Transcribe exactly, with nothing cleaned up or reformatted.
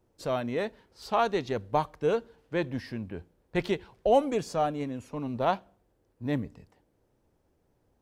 saniye sadece baktı ve düşündü. Peki on bir saniyenin sonunda ne mi dedi?